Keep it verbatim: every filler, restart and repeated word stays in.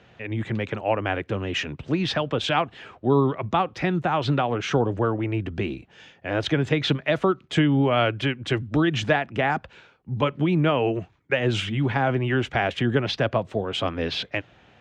and you can make an automatic donation. Please help us out. We're about ten thousand dollars short of where we need to be. And it's going to take some effort to, uh, to, to bridge that gap. But we know, as you have in years past, you're going to step up for us on this. And